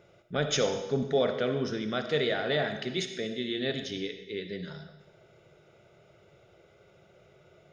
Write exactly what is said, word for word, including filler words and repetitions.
ma ciò comporta l'uso di materiale e anche dispendio di energie e denaro.